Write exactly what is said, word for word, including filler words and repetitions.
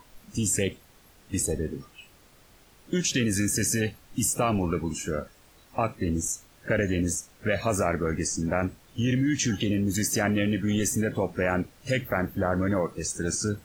Dilsek bir sebebi var. Üç denizin sesi İstanbul'da buluşuyor. Akdeniz, Karadeniz ve Hazar bölgesinden yirmi üç ülkenin müzisyenlerini bünyesinde toplayan Tekfen Filarmoni Orkestrası